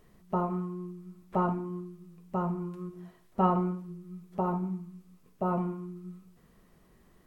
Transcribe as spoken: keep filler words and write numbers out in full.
Bum, bum, bum, bum, bum, bum.